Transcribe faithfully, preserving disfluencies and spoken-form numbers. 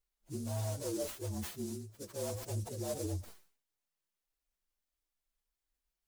una relación así que fue bastante larga.